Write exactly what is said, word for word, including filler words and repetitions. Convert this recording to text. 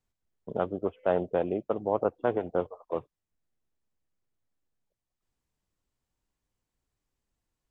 अभी कुछ टाइम पहले ही, पर बहुत अच्छा खेलता है फुटबॉल।